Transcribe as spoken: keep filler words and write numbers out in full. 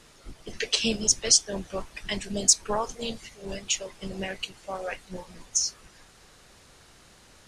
It became his best-known book and remains broadly influential in American far-right movements.